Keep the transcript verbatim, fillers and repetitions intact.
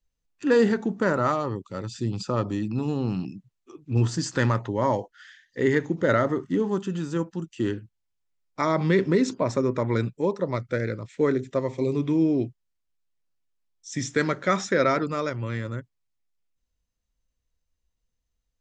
Ele é irrecuperável, cara, assim, sabe? Num, no sistema atual, é irrecuperável. E eu vou te dizer o porquê. A me- mês passado eu estava lendo outra matéria na Folha que estava falando do sistema carcerário na Alemanha, né?